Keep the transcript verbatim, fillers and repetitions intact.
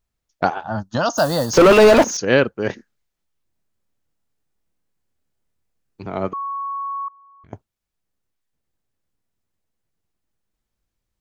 Ah, yo no sabía, yo solo leía la suerte. No,